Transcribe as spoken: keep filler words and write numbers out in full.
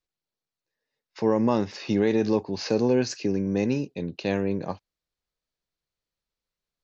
For a month, he raided local settlers, killing many and carrying off